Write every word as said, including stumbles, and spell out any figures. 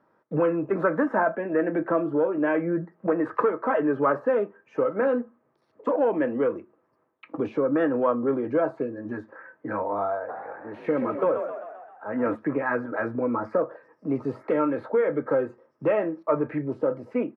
when things like this happen, then it becomes, well, now you, when it's clear cut, and this is why I say short men, to all men really, but short men who I'm really addressing and just, you know, uh, just sharing my thoughts, uh, you know, speaking as as one myself, need to stay on the square, because then other people start to see.